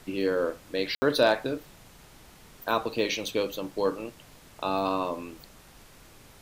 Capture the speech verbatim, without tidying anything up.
here, make sure it's active. Application scope's important. Um,